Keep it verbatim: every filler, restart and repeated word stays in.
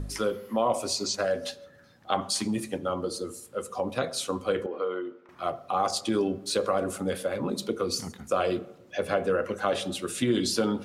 that my office has had um, significant numbers of, of contacts from people who uh, are still separated from their families because okay. they have had their applications refused. And